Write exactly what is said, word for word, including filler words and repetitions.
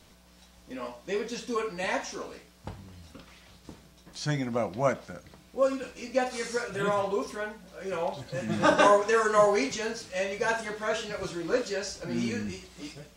You know, they would just do it naturally. Singing about what, then? Well, you, you got the impression they're all Lutheran, you know, and, and Nor they were Norwegians, and you got the impression it was religious. I mean, he, he, he,